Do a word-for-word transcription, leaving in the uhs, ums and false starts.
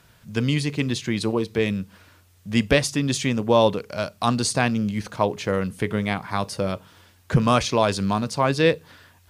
The music industry has always been the best industry in the world at uh, understanding youth culture and figuring out how to commercialize and monetize it.